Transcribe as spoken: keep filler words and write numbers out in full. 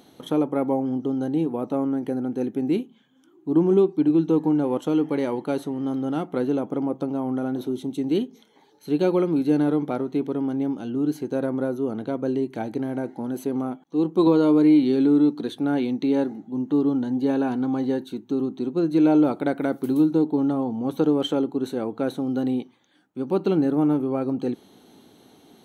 వర్షాల ప్రభావం ఉంటుందని వాతావరణ కేంద్రం తెలిపింది. ఉరుములు పిడుగులతో కూడిన వర్షాలు పడే అవకాశం ఉన్నందున ప్రజలు అప్రమత్తంగా ఉండాలని సూచించింది. శ్రీకాకుళం, విజయనగరం, పార్వతీపురం, మన్యం, అల్లూరి సీతారామరాజు, అనకాపల్లి, కాకినాడ, కోనసీమ, తూర్పుగోదావరి, ఏలూరు, కృష్ణా, ఎన్టీఆర్, గుంటూరు, నంద్యాల, అన్నమయ్య, చిత్తూరు, తిరుపతి జిల్లాల్లో అక్కడక్కడ పిడుగులతో కూడిన మోస్తరు వర్షాలు కురిసే అవకాశం ఉందని విపత్తుల నిర్వహణ విభాగం తెలిపింది.